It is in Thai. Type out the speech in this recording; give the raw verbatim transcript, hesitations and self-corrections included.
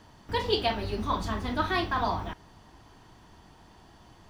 ก็ที่แกมายืมของฉันฉันก็ให้ตลอดอะ